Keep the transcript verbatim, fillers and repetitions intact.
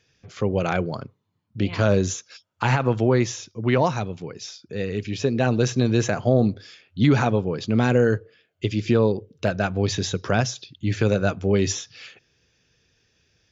for what I want, because yeah. I have a voice. We all have a voice. If you're sitting down listening to this at home, you have a voice. No matter if you feel that that voice is suppressed, you feel that that voice